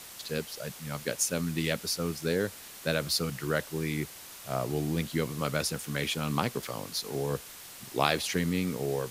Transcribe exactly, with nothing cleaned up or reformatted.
tips. I, you know, I've got seventy episodes there. That episode directly uh, will link you up with my best information on microphones or live streaming or